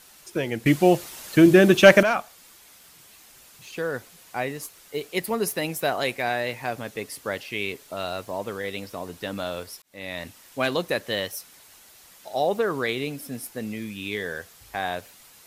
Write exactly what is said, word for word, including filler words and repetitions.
thing, and people tuned in to check it out. Sure. I just, it, it's one of those things that, like, I have my big spreadsheet of all the ratings and all the demos. And when I looked at this, all their ratings since the new year have